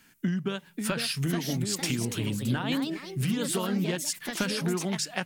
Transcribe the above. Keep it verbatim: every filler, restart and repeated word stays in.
über, über Verschwörungstheorien. Verschwörungstheorien. Nein, wir sollen jetzt Verschwörungserzählungen